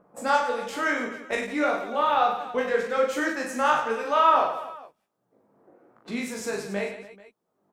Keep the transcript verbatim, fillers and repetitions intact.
It's not really true. And if you have love where there's no truth, it's not really love. Jesus says, make